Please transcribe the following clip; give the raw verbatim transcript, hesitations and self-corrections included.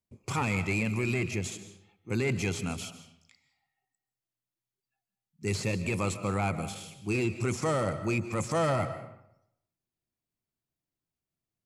piety and religious religiousness. They said, give us Barabbas. We'll prefer, we prefer